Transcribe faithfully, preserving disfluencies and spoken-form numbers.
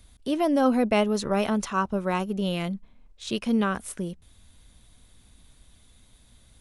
Even though her bed was right on top of Raggedy Ann, she could not sleep.